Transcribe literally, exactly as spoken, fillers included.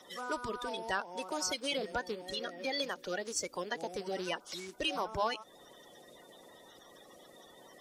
l'opportunità di conseguire il patentino di allenatore di seconda categoria. Prima o poi